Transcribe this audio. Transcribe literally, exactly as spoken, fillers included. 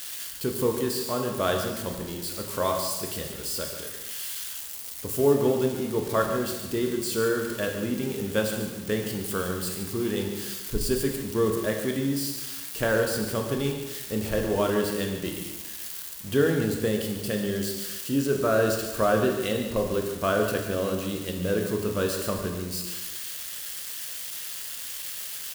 to focus on advising companies across the cannabis sector. Before Golden Eagle Partners, David served at leading investment banking firms including Pacific Growth Equities, Caris and Company, and Headwaters N B. During his banking tenures, he has advised private and public biotechnology and medical device companies